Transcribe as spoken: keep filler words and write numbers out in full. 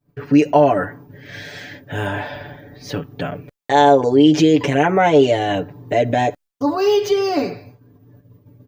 We are. Uh, so dumb. Uh, Luigi, can I have my, uh, bed back? Luigi!